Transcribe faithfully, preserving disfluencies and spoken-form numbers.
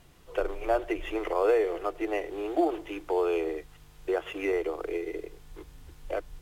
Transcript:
terminante y sin rodeos, no tiene ningún tipo de, de asidero. Eh,